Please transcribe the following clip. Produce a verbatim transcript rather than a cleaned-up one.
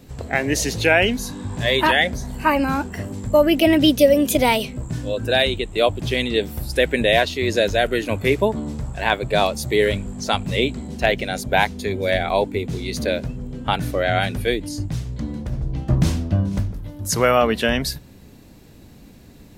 And this is James. Hey James. Uh, hi Mark. What are we going to be doing today? Well, today you get the opportunity to step into our shoes as Aboriginal people and have a go at spearing something to eat, taking us back to where our old people used to hunt for our own foods. So where are we, James?